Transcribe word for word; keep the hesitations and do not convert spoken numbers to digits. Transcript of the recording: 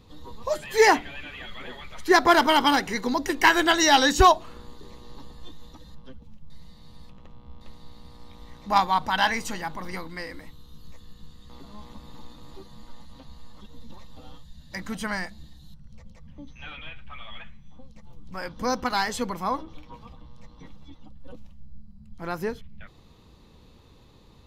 ¡Hostia! Hostia, para, para, para. ¿Que ¿Cómo que cadena lial? Eso... Va, va a parar eso ya, por Dios. Me, me... Escúchame. Nada, no detecta nada, ¿vale? ¿Puedes parar eso, por favor? Gracias.